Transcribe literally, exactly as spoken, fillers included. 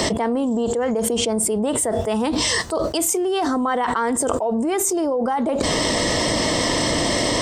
Vitamin B twelve deficiency देख सकते हैं। तो इसलिए हमारा आंसर ऑब्वियसली होगा डेट